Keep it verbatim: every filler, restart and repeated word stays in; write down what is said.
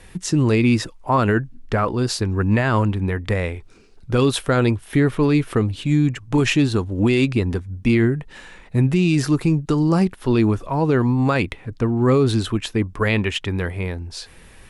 Knights and ladies honored, doubtless, and renowned in their day, those frowning fearfully from huge bushes of wig and of beard, and these looking delightfully with all their might at the roses which they brandished in their hands.